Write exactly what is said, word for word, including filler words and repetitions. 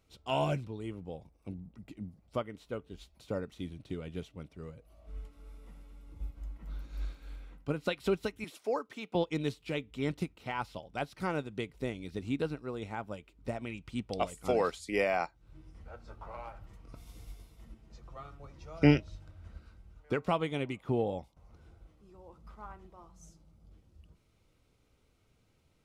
It's unbelievable. I'm fucking stoked to start up season two. I just went through it. But it's like, so it's like these four people in this gigantic castle. That's kind of the big thing, is that he doesn't really have like that many people. A like force, his... yeah. That's a crime. It's a crime we charge. Mm. They're probably going to be cool. You're a crime boss.